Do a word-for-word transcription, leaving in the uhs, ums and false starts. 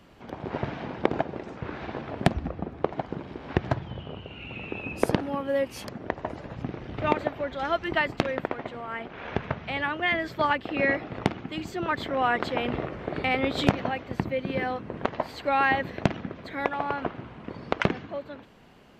Some more over there too. Watching fourth of July. I hope you guys enjoy fourth of July. And I'm gonna end this vlog here. Thank you so much for watching. And make sure you like this video, subscribe, turn on the post notifications.